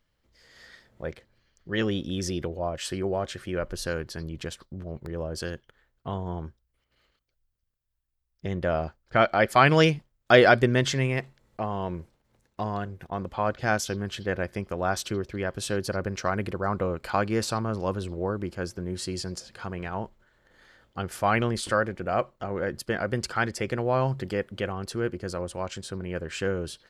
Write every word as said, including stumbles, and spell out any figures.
like really easy to watch. So you'll watch a few episodes and you just won't realize it. Um, and uh, I finally, I, I've been mentioning it um, on on the podcast. I mentioned it, I think, the last two or three episodes that I've been trying to get around to Kaguya-sama Love is War because the new season's coming out. I'm finally started it up. I, it's been I've been kind of taking a while to get get onto it because I was watching so many other shows.